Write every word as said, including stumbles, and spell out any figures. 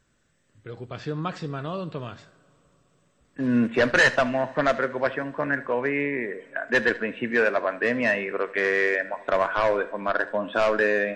Preocupación máxima, ¿no, don Tomás? Siempre estamos con la preocupación con el COVID desde el principio de la pandemia y creo que hemos trabajado de forma responsable